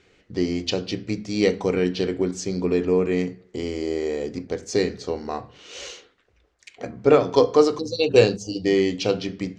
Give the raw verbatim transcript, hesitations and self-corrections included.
di ChatGPT e correggere quel singolo errore eh, di per sé, insomma. Eh, Però co- cosa, cosa ne pensi di ChatGPT?